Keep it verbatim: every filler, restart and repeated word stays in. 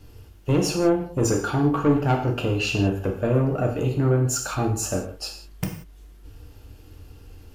Ezra is a concrete application of the veil of ignorance concept.